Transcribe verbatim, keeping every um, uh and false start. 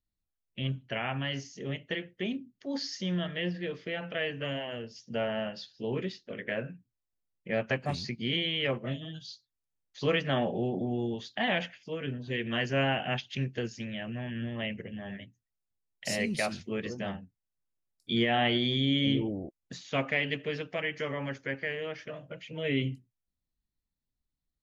entrar, mas eu entrei bem por cima mesmo, que eu fui atrás das, das flores, tá ligado? Eu até Sim. consegui alguns. Flores não, o- os. É, acho que flores, não sei, mas a, as tintazinhas, não, não lembro o nome, é, Sim, que as sim, flores problema. dão. E aí. Eu, Só que aí depois eu parei de jogar o multiplayer, que aí eu acho que eu não continuei.